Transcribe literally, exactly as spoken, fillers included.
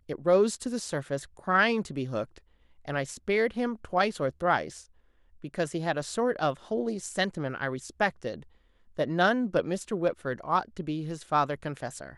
It rose to the surface, crying to be hooked, and I spared him twice or thrice, because he had a sort of holy sentiment I respected, that none but Mister Whitford ought to be his father confessor.